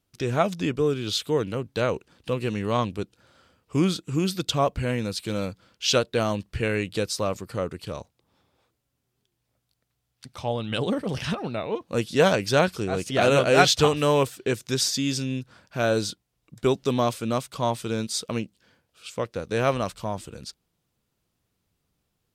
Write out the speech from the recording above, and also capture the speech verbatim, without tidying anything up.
They have the ability to score, no doubt. Don't get me wrong, but who's who's the top pairing that's going to shut down Perry, Getzlaf, Ricard, Rakell? Colin Miller? Like, I don't know. Like, yeah, exactly. That's, like, yeah, I, no, I just tough. don't know if, if this season has built them up enough confidence. I mean, fuck that. They have enough confidence.